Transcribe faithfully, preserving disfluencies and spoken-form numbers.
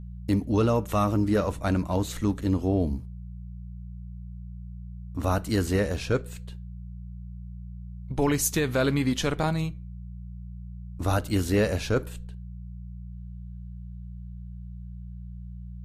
Im Urlaub waren wir auf einem Ausflug in Rom. Wart ihr sehr erschöpft? Boli ste veľmi vyčerpaní? Wart ihr sehr erschöpft?